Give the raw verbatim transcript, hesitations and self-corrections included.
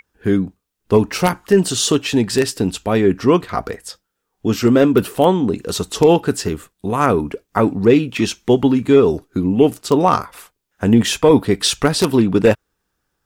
who, though trapped into such an existence by her drug habit, was remembered fondly as a talkative, loud, outrageous, bubbly girl who loved to laugh, and who spoke expressively with her